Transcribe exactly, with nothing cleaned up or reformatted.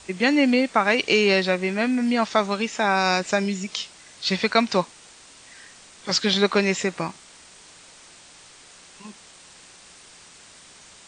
J'ai bien aimé, pareil, et euh, j'avais même mis en favori sa, sa musique. J'ai fait comme toi, parce que je le connaissais pas.